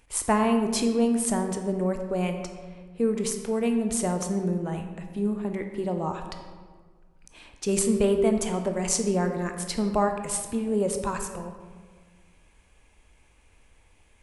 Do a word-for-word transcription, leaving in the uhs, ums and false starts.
spying the two winged sons of the north wind, who were disporting themselves in the moonlight a few hundred feet aloft. Jason bade them tell the rest of the Argonauts to embark as speedily as possible.